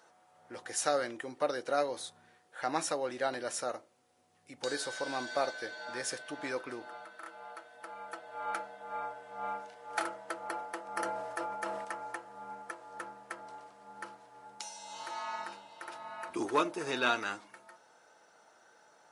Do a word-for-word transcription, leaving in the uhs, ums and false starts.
los que saben que un par de tragos jamás abolirán el azar, y por eso forman parte de ese estúpido club. Tus guantes de lana